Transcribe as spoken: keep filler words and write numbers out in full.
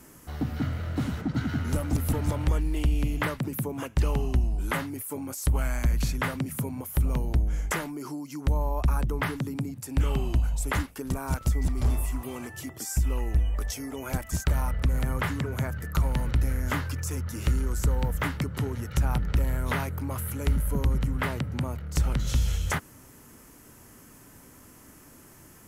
Love me for my money, love me for my dough. Love me for my swag, she love me for my flow. Tell me who you are, I don't really need to know. So you can lie to me if you wanna keep it slow. But you don't have to stop now, you don't have to calm down. You can take your heels off, you can pull your top down. Like my flavor, you like my touch.